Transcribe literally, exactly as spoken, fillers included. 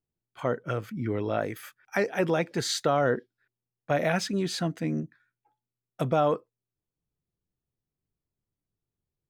part of your life. I, I'd like to start by asking you something about